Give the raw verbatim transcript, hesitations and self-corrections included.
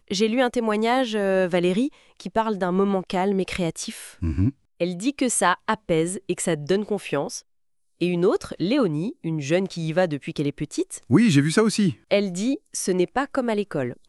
J'ai lu un témoignage, euh, Valérie, qui parle d'un moment calme et créatif. Mmh. Elle dit que ça apaise et que ça donne confiance. Et une autre, Léonie, une jeune qui y va depuis qu'elle est petite. Oui, j'ai vu ça aussi. Elle dit « ce n'est pas comme à l'école ».